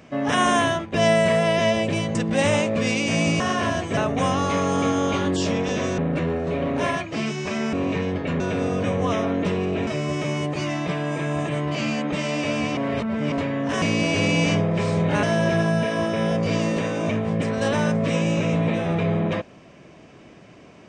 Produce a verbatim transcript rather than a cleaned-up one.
I'm begging to beg me. I want you. I need you to want me. You to need me. I need you to love me.